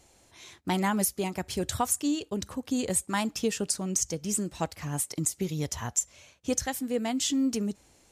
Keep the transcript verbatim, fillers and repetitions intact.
Mein Name ist Bianca Piotrowski und Cookie ist mein Tierschutzhund, der diesen Podcast inspiriert hat. Hier treffen wir Menschen, die mit